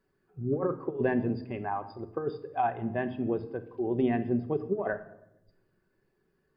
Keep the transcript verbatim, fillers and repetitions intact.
water-cooled engines came out. So the first uh, invention was to cool the engines with water.